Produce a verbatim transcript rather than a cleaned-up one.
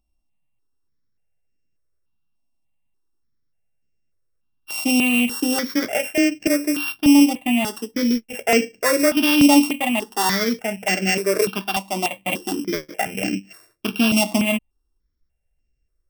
Sí, sí, ese, ese creo que es como lo que me hace feliz. Hoy, hoy logré ir al supermercado y comprarme algo rico para comer, por ejemplo, también. Porque venía comiendo